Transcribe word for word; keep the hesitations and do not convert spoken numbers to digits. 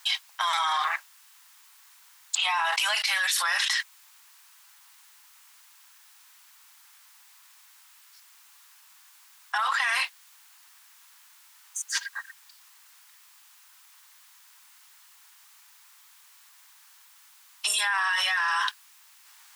Um, yeah, do you like Taylor Swift? Okay. Yeah, yeah.